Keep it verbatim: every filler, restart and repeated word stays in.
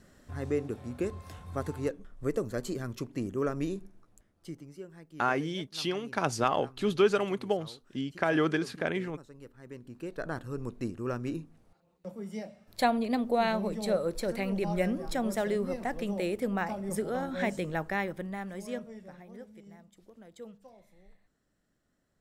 hai bên được ký kết và thực hiện với tổng giá trị hàng chục tỷ đô la Mỹ. Aí tinha um casal que os dois eram muito bons e calhou deles ficarem juntos. Trong những năm qua, hội chợ trở thành điểm nhấn trong giao lưu hợp tác kinh tế thương mại giữa hai tỉnh Lào Cai và Vân Nam nói riêng và hai nước Việt Nam Trung Quốc nói chung.